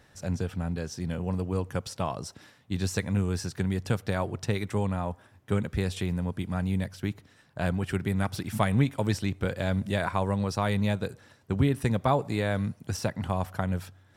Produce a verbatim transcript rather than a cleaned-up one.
Enzo Fernandez, you know, one of the World Cup stars. You're just thinking, oh, this is going to be a tough day out. We'll take a draw now, go into P S G, and then we'll beat Man U next week, um, which would have been an absolutely fine week, obviously. But um, yeah, how wrong was I? And yeah, the, the weird thing about the um, the second half kind of